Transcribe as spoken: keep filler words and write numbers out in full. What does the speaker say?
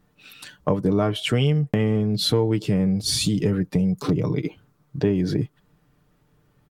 of the live stream, and so we can see everything clearly. Daisy.